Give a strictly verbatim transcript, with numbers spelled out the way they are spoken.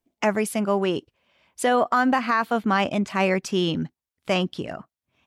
every single week. So on behalf of my entire team, thank you.